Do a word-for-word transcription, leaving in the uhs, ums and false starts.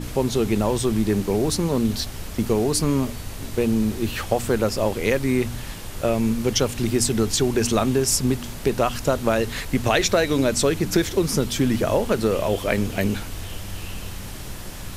Sponsor genauso wie dem Großen. Und die Großen, wenn ich hoffe, dass auch er die ähm, wirtschaftliche Situation des Landes mit bedacht hat, weil die Preissteigerung als solche trifft uns natürlich auch. Also auch ein, ein